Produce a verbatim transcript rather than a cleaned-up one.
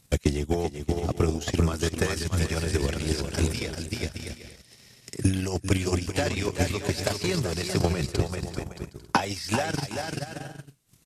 la que llegó a producir más de tres millones de barriles al día. Al día. Lo prioritario es lo que está haciendo en este momento, aislar